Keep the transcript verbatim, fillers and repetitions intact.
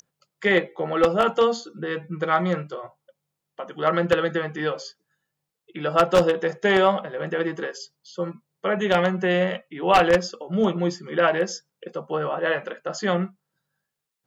que como los datos de entrenamiento, particularmente el veinte veintidós, y los datos de testeo, el veinte veintitrés, son prácticamente iguales o muy muy similares, esto puede variar entre estación,